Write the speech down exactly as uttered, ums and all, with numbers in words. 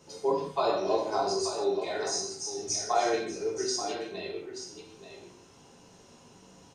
fortified log houses called garrisons, inspiring the overseas nickname.